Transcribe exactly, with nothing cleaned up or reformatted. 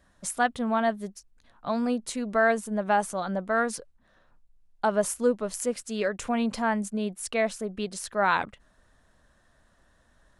I slept in one of the t- only two berths in the vessel, and the berths of a sloop of sixty or twenty tons need scarcely be described.